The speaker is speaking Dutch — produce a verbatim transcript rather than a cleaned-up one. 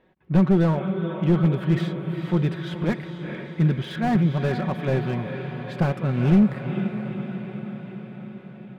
Dank u wel, Jurgen de Vries, voor dit gesprek. In de beschrijving van deze aflevering staat een link